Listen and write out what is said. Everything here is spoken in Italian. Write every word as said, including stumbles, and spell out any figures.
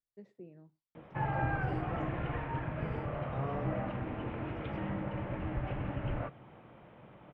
Destino. Um,